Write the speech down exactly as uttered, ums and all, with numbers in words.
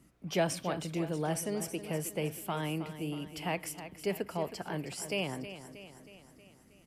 just want to do the lessons because they find the text difficult to understand.